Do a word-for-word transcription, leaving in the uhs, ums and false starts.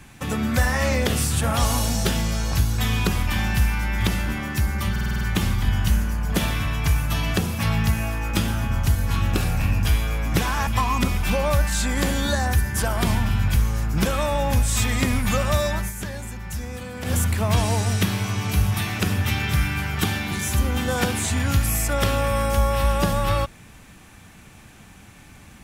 The maelstrom. Light on the porch you left on. No, she wrote, says the dinner is cold. She still loves you so.